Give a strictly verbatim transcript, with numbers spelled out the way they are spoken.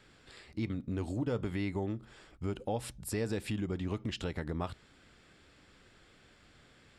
Eben eine Ruderbewegung wird oft sehr, sehr viel über die Rückenstrecker gemacht.